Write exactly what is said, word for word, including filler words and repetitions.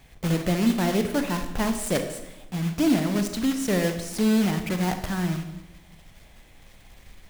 They had been invited for half past six, and dinner was to be served soon after that time.